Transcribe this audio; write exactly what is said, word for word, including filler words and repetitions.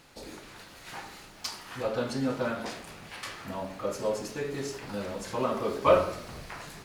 Jautājumu ziņotājiem? Nav kāds vēlas izteikties? Nevēlas. Parlējām par.